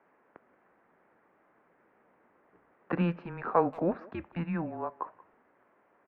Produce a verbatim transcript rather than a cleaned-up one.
Третий Михалковский переулок.